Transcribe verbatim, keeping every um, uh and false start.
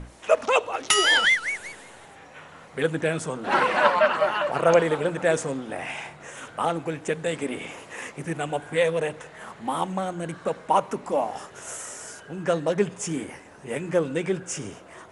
விழுந்துட்டேன்னு சொல்ல, வர்ற வழியில் விழுந்துட்டேன்னு சொல்ல. நானுக்குள் சென்னைகிரி, இது நம்ம ஃபேவரட். மாமா நடிப்பை பார்த்துக்கோ. உங்கள் மகிழ்ச்சி எங்கள் நிகழ்ச்சி.